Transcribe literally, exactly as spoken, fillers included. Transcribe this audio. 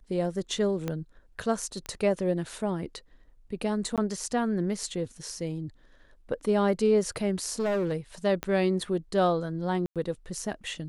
The other children, clustered together in affright, began to understand the mystery of the scene, but the ideas came slowly, for their brains were dull and languid of perception.